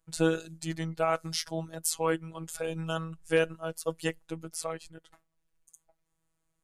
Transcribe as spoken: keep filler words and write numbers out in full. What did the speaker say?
die den Datenstrom erzeugen und verändern, werden als Objekte bezeichnet.